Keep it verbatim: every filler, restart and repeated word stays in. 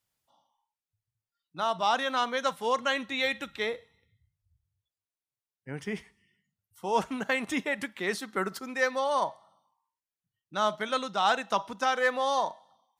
నా భార్య నా మీద ఫోర్ నైంటీ ఎయిట్ కే ఏమిటి ఫోర్ నైంటీ ఎయిట్ కేసు పెడుతుందేమో, నా పిల్లలు దారి తప్పుతారేమో